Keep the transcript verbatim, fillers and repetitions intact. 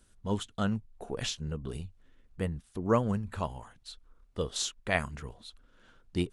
most unquestionably been throwing cards. The scoundrels! The